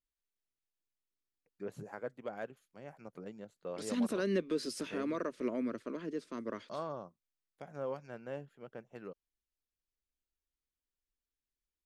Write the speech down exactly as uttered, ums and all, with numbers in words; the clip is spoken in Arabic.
بس الحاجات دي بقى عارف، ما هي احنا طالعين يا اسطى بس هي احنا مره، طالعين نتبسط صح، يا فاهمني؟ مرة في العمر فالواحد يدفع براحته. اه. فاحنا لو احنا هننام في مكان حلو